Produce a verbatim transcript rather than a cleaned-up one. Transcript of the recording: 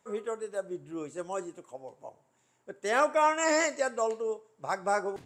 ভিতৰত এতিয়া বিদ্ৰোহ হৈছে মই যিটো খবৰ পাওঁ তেওঁৰ কাৰণেহে এতিয়া দলটো ভাগ ভাগ হ'ব